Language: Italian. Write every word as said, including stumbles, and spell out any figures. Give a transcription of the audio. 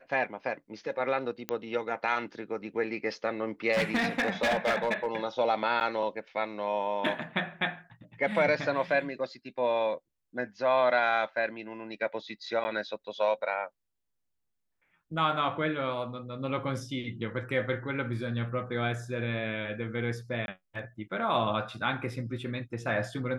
ferma, ferma. Mi stai parlando tipo di yoga tantrico, di quelli che stanno in piedi tutto sopra con, con una sola mano, che fanno, che poi restano fermi così tipo mezz'ora, fermi in un'unica posizione sotto sopra? No, no, quello non, non- non lo consiglio perché per quello bisogna proprio essere davvero esperti, però ci- anche semplicemente, sai, assumere